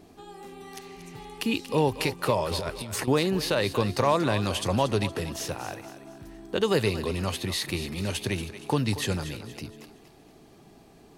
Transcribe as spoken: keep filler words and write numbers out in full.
Chi o che cosa influenza e controlla il nostro modo di pensare? Da dove vengono i nostri schemi, i nostri condizionamenti?